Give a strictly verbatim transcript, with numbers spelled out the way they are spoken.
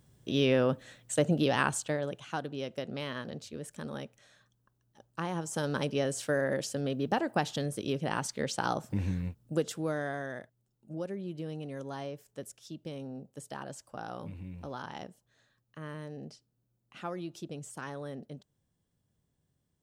you, because I think you asked her like how to be a good man, and she was kind of like, I have some ideas for some maybe better questions that you could ask yourself, mm-hmm. which were, what are you doing in your life that's keeping the status quo mm-hmm. alive? And how are you keeping silent? In-